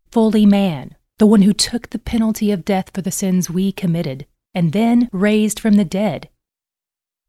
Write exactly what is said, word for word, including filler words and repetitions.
fully man, the one who took the penalty of death for the sins we committed, and then raised from the dead.